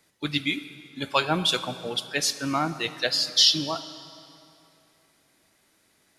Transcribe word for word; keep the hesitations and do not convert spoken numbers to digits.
Au début, le programme se compose principalement des classiques chinois.